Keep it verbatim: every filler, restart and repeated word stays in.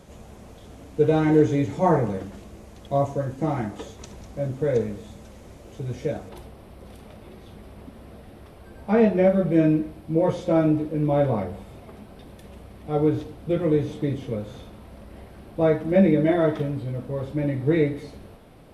The diners eat heartily, offering thanks and praise to the chef. I had never been more stunned in my life. I was literally speechless. Like many Americans, and of course many Greeks,